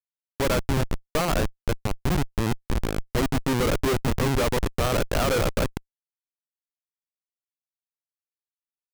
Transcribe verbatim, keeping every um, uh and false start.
what I do on the side. When you do what I do as my own job on the side, I doubt it. I'd like